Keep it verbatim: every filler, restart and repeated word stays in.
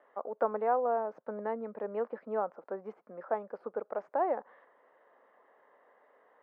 утомляла вспоминанием про мелких нюансов. То есть, действительно, механика супер простая,